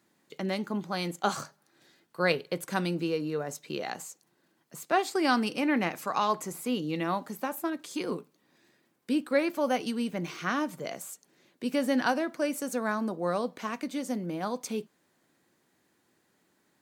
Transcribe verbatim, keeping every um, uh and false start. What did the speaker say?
and then complains, ugh, great, it's coming via U S P S. Especially on the internet for all to see, you know, because that's not cute. Be grateful that you even have this, because in other places around the world, packages and mail take